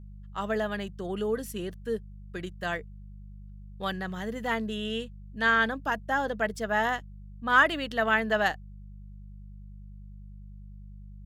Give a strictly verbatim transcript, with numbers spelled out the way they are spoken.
அவள் அவனை தோளோடு சேர்த்து பிடித்தாள். உன்ன மாதிரி தாண்டி, நானும் பத்தாவது படிச்சவ, மாடி வீட்ல வாழ்ந்தவ.